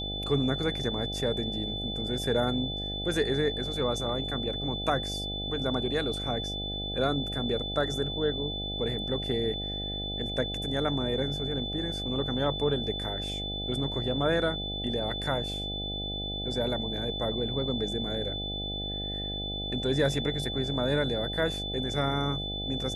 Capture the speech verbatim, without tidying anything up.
con una cosa que se llamaba Chat Engine. Entonces eran, pues ese, eso se basaba en cambiar como tags. Pues la mayoría de los hacks eran cambiar tags del juego. Por ejemplo, que el tag que tenía la madera en Social Empires, uno lo cambiaba por el de cash. Entonces uno cogía madera y le daba cash, o sea, la moneda de pago del juego en vez de madera. Entonces ya siempre que usted cogiese madera le daba cash en esa, mientras